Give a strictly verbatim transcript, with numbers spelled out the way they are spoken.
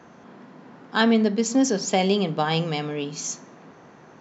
I'm in the business of selling and buying memories